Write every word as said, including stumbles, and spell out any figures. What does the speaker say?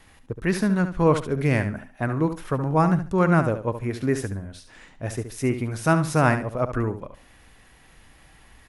The prisoner paused again and looked from one to another of his listeners, as if seeking some sign of approval.